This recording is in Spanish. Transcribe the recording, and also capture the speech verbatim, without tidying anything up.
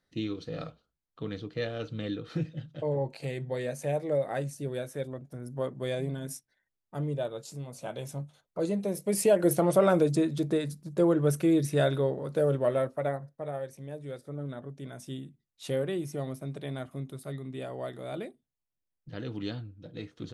Sí, o sea, con eso quedas melo. Ok, voy a hacerlo. Ay, sí, voy a hacerlo. Entonces voy, voy a de una vez a mirar, a chismosear eso. Oye, entonces, pues si algo estamos hablando, yo, yo te, yo te vuelvo a escribir si algo, o te vuelvo a hablar para, para ver si me ayudas con una rutina así chévere y si vamos a entrenar juntos algún día o algo, dale. Dale, Julián, dale, tú